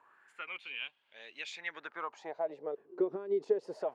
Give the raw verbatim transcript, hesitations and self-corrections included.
Scenu czy nie? E, jeszcze nie, bo dopiero przyjechaliśmy. Kochani, cześć, to są